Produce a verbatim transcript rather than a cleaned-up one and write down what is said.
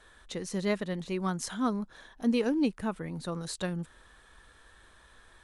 had evidently once hung, and the only coverings on the stone